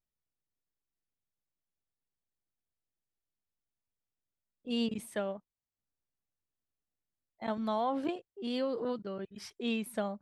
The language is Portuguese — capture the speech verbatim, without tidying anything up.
Isso. É o nove e o, o dois. Isso.